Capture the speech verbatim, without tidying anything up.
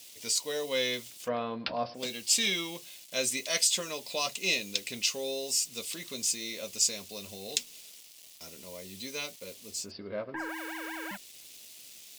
the square wave from oscillator two as the external clock in that controls the frequency of the sample and hold. I don't know why you do that, but let's just see what happens.